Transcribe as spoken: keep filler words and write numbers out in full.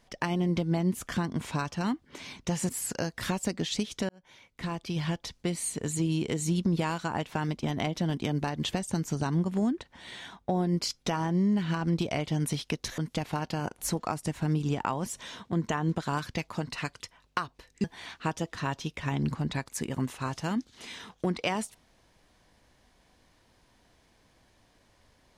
einen demenzkranken Vater. Das ist äh, krasse Geschichte. Kathi hat, bis sie sieben Jahre alt war, mit ihren Eltern und ihren beiden Schwestern zusammengewohnt. Und dann haben die Eltern sich getrennt. Der Vater zog aus der Familie aus und dann brach der Kontakt ab. Hatte Kathi keinen Kontakt zu ihrem Vater. Und erst